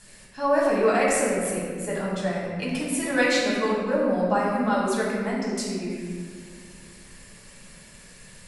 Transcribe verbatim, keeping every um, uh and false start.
However, Your Excellency, said Andrea, in consideration of Lord Wilmore, by whom I was recommended to you,